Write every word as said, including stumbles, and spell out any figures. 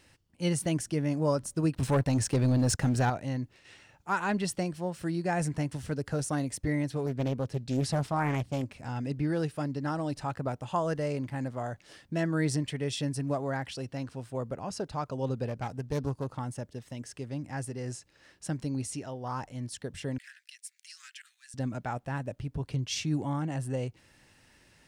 It is Thanksgiving. Well, it's the week before Thanksgiving when this comes out, and I, I'm just thankful for you guys. I'm thankful for the Coastline experience, what we've been able to do so far, and I think um, it'd be really fun to not only talk about the holiday and kind of our memories and traditions and what we're actually thankful for, but also talk a little bit about the biblical concept of Thanksgiving, as it is something we see a lot in Scripture, and kind of get some theological wisdom about that that people can chew on as they